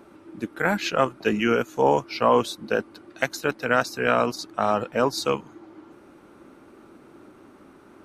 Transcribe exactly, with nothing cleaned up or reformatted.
The crash of the U F O shows that extraterrestrials are also